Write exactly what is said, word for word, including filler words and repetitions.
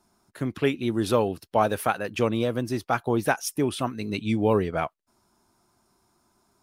completely resolved by the fact that Jonny Evans is back, or is that still something that you worry about?